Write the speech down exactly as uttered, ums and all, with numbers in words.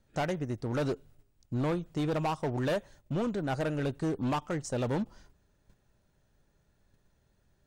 தடை விதித்துள்ளது. நோய் தீவிரமாக உள்ள மூன்று நகரங்களுக்கு மக்கள் செல்லவும்